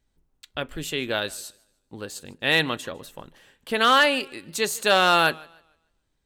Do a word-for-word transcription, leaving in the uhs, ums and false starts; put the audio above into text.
I appreciate you guys listening. And Montreal was fun. Can I just, uh...